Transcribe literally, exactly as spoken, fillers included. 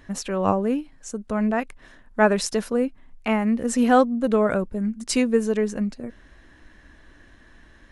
Mister Lawley, said Thorndyke, rather stiffly, and, as he held the door open, the two visitors entered.